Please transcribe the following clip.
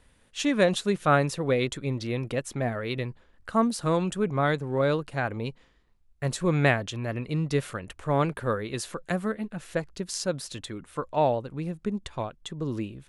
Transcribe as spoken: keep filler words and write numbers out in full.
She eventually finds her way to India and gets married, and comes home to admire the Royal Academy, and to imagine that an indifferent prawn curry is forever an effective substitute for all that we have been taught to believe.